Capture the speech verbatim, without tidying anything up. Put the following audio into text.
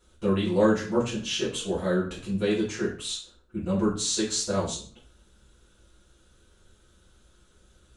Thirty large merchant ships were hired to convey the troops, who numbered six thousand.